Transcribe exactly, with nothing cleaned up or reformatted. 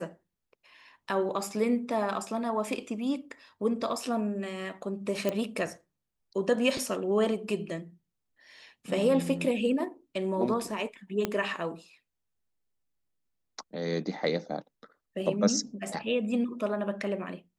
او اصل انت اصلا انا وافقت بيك وانت اصلا آه، كنت خريج كذا. وده بيحصل ووارد جدا. فهي الفكرة مم، هنا الموضوع ممكن. ساعتها بيجرح قوي. آه، دي حقيقة فعلا. طب بس فاهمني؟ بس هي دي النقطة اللي انا بتكلم عليها.